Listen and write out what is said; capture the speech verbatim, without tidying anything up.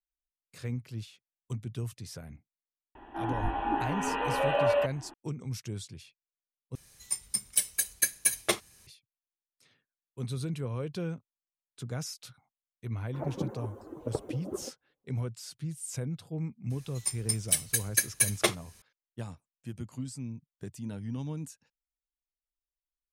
kränklich und bedürftig sein. Aber eins ist wirklich ganz unumstößlich. Und so sind wir heute zu Gast im Heiligenstädter Hospiz, im Hospizzentrum Mutter Teresa, so heißt es ganz genau. Ja, wir begrüßen Bettina Hühnermund.